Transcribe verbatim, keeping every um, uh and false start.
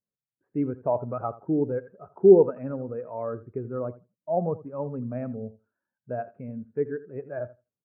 Steve was talking about how cool they're, how cool of an animal they are, is because they're like almost the only mammal that can figure, they have